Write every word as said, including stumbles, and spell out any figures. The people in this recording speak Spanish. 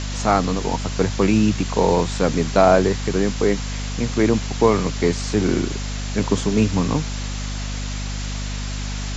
pasando, ¿no? Como factores políticos, ambientales, que también pueden influir un poco en lo que es el, el consumismo, ¿no?